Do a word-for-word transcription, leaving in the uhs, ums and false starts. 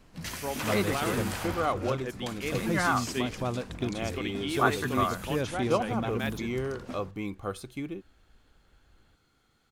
from McLaren. Figure out what it's going to take. And that is a clear field of being persecuted.